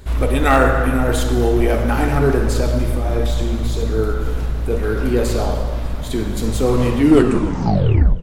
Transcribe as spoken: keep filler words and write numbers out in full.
But in our in our school, we have nine hundred seventy-five students that are that are E S L students, and so when you do